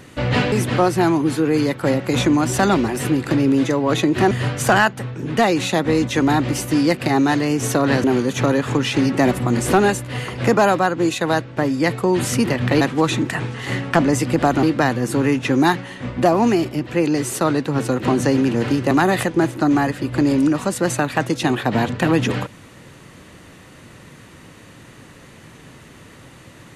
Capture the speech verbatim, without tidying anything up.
باز هم حضور یکایک شما سلام عرض می کنیم اینجا واشنگتن. ساعت ده شب جمعه بیست و یک عمل سال نود و چهار خورشیدی در افغانستان است که برابر می شود به یک و سی دقیقه در واشنگتن. قبل از اینکه برنامه بعد از ظهر جمعه دوم اپریل سال دو هزار و پانزده میلادی در مرا خدمتتان معرفی کنیم. نخست به سرخط چند خبر توجه کنیم.